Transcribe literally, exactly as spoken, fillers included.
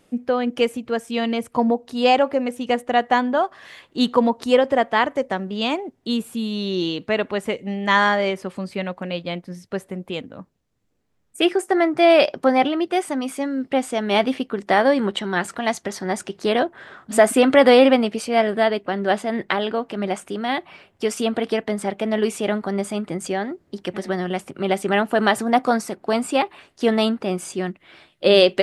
en qué situaciones, cómo quiero que me sigas tratando y cómo quiero tratarte también. Y si, pero pues eh, nada de eso funcionó con ella, entonces pues te entiendo. Sí, justamente poner límites a mí siempre se me ha dificultado y mucho más con las personas que quiero. O sea, siempre doy el beneficio de la duda de cuando hacen algo que me lastima. Yo siempre quiero pensar que no lo hicieron con esa intención y que pues bueno, lasti- me lastimaron fue más una consecuencia que una intención. Eh,